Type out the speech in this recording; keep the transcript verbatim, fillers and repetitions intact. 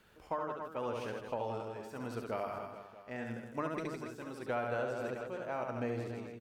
part of the fellowship called the Assemblies of God. And one of the things that the Assemblies of God does is they put out amazing